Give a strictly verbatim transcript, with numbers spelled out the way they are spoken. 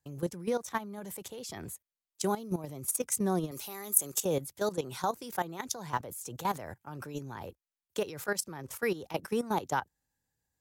with real-time notifications. Join more than six million parents and kids building healthy financial habits together on Greenlight. Get your first month free at greenlight dot com.